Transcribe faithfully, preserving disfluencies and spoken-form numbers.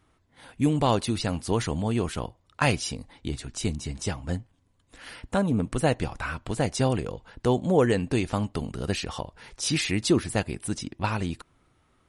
拥抱就像左手摸右手，爱情也就渐渐降温。当你们不再表达，不再交流，都默认对方懂得的时候，其实就是在给自己挖了一个